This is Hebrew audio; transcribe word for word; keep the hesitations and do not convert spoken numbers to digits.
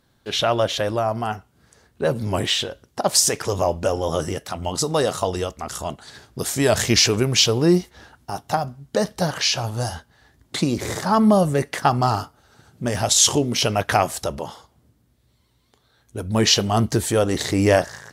ששאל השאלה אמר, רב מוישה, תפסיק לבלבל לי את המוח, זה לא יכול להיות נכון. לפי החישובים שלי, אתה בטח שווה פי כמה וכמה מהסכום שנקבת בו. רב מוישה מונטפיורי חייך